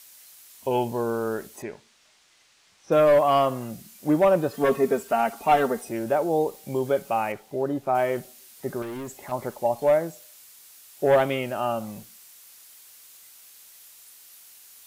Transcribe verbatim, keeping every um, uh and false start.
over two. So um, we want to just rotate this back pi over two. That will move it by forty-five degrees counterclockwise. Or I mean, um,